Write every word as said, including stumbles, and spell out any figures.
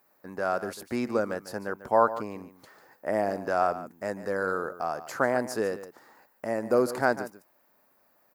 and uh, their speed limits and their parking and um, and their uh, transit and those kinds of